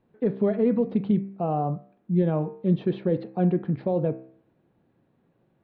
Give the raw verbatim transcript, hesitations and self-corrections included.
if we're able to keep, um, you know, interest rates under control, that